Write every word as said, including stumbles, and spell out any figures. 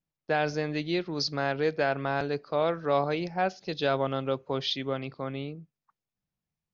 در زندگی روزمره در محل کار راههایی هست که جوانان را پشتیبانی کنیم؟